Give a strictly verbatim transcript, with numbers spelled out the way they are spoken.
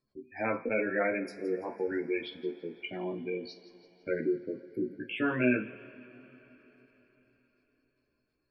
have better guidance for help organizations with those challenges. How to do it for food procurement,